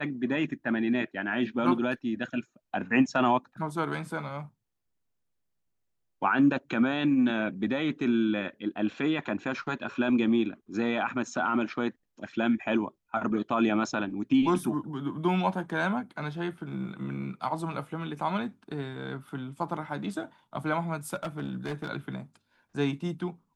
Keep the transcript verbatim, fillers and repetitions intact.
انتاج بدايه الثمانينات، يعني عايش بقاله بالظبط دلوقتي دخل في أربعين سنه واكتر. خمسة وأربعين سنة اه. وعندك كمان بدايه ال- الالفيه كان فيها شويه افلام جميله، زي احمد السقا عمل شويه افلام حلوه، حرب ايطاليا مثلا بص ب- وتيتو. ب- بدون مقاطعة كلامك، أنا شايف ال- من أعظم الأفلام اللي اتعملت آه، في الفترة الحديثة أفلام أحمد السقا في بداية الألفينات، زي تيتو